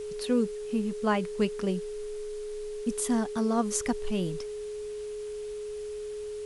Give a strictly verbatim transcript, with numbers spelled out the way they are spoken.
"The truth," he replied quickly. "It's a, a love escapade."